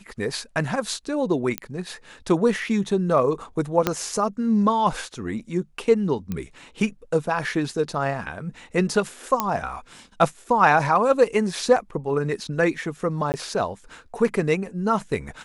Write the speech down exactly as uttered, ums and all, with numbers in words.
weakness, and have still the weakness, to wish you to know with what a sudden mastery you kindled me, heap of ashes that I am, into fire, a fire, however inseparable in its nature from myself, quickening nothing,